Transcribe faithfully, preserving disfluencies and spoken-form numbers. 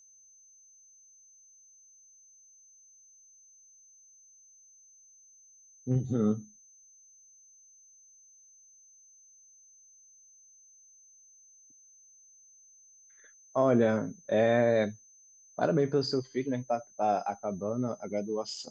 Uhum. Olha, é, parabéns pelo seu filho, né, que tá, tá acabando a graduação.